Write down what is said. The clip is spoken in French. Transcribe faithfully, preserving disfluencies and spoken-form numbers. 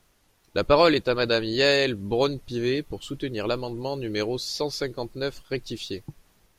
La parole est à Madame Yaël Braun-Pivet, pour soutenir l'amendement numéro cent cinquante-neuf rectifié.